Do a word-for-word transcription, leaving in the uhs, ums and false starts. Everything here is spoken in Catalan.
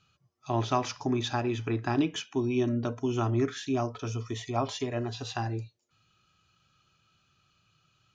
Els alts comissaris britànics podien deposar emirs i altres oficials si era necessari.